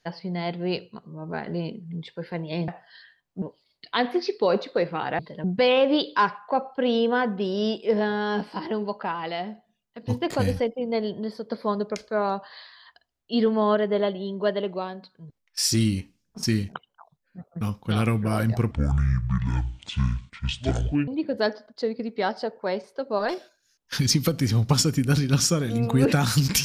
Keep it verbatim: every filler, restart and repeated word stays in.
sui nervi, ma vabbè, lì non ci puoi fare niente. Boh. Anzi, ci puoi, ci puoi fare. Bevi acqua prima di eh, fare un vocale. E presente Ok. quando senti nel, nel sottofondo proprio il rumore della lingua, delle guance? Sì, sì. No, No, quella no, roba è proprio. improponibile. Sì, ci sta. Quindi cos'altro dicevi che ti piace a questo poi? Sì, infatti siamo passati da rilassare agli Mm. inquietanti.